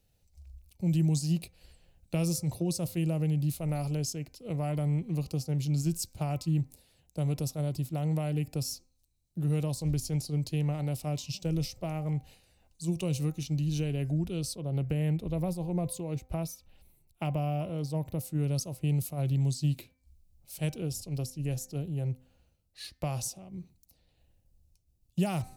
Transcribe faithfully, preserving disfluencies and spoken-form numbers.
Und die Musik, das ist ein großer Fehler, wenn ihr die vernachlässigt, weil dann wird das nämlich eine Sitzparty, dann wird das relativ langweilig. Das gehört auch so ein bisschen zu dem Thema an der falschen Stelle sparen. Sucht euch wirklich einen D J, der gut ist oder eine Band oder was auch immer zu euch passt, aber äh, sorgt dafür, dass auf jeden Fall die Musik fett ist und dass die Gäste ihren Spaß haben. Ja,